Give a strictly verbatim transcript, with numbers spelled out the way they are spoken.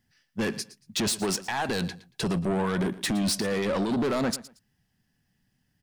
that just was added to the board Tuesday, a little bit unexpected.